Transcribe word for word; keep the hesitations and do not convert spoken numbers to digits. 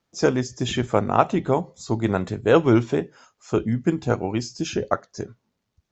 Rechtssozialistische Fanatiker, sogenannte Werwölfe, verüben terroristische Akte.